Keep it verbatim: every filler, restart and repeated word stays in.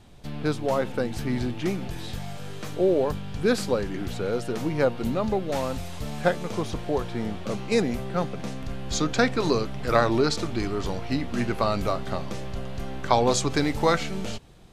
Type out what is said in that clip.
his wife thinks he's a genius. Or this lady who says that we have the number one technical support team of any company. So take a look at our list of dealers on heat redefined dot com. Call us with any questions,